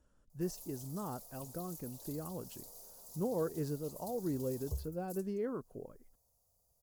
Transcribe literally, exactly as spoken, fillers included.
This is not Algonquin theology, nor is it at all related to that of the Iroquois.